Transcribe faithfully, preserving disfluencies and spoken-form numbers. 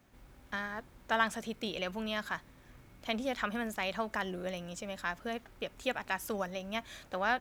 ตารางสถิติอะไรพวกนี้ค่ะแทนที่จะทำให้มันไซส์เท่ากันหรืออะไรอย่างงี้ใช่ไหมคะเพื่อเปรียบเทียบอัตราส่วนอะไรเงี้ยแต่ว่า